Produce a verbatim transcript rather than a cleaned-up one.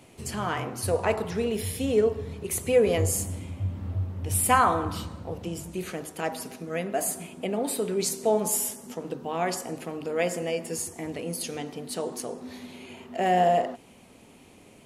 time, so I could really feel, experience the sound of these different types of marimbas, and also the response from the bars and from the resonators and the instrument in total. Uh,